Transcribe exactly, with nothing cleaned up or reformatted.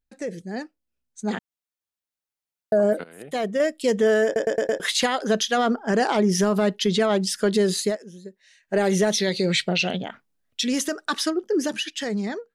kreatywny, znaczy okay. wtedy, kiedy chcia, zaczynałam realizować czy działać w zgodzie z, z realizacją jakiegoś marzenia. Czyli jestem absolutnym zaprzeczeniem